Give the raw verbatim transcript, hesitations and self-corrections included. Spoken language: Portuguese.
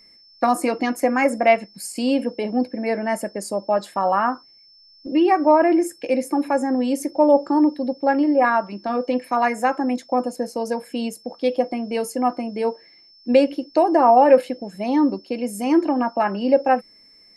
Então, assim, eu tento ser mais breve possível, pergunto primeiro, né, se a pessoa pode falar. E agora eles eles estão fazendo isso e colocando tudo planilhado. Então, eu tenho que falar exatamente quantas pessoas eu fiz, por que que atendeu, se não atendeu. Meio que toda hora eu fico vendo que eles entram na planilha para